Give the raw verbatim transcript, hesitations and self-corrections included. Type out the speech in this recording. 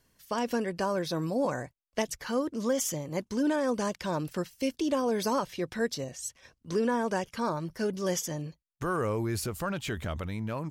five hundred dollars or more, that's code LISTEN at Blue Nile dot com for fifty dollars off your purchase. Blue Nile dot com, code LISTEN. Burrow is a furniture company known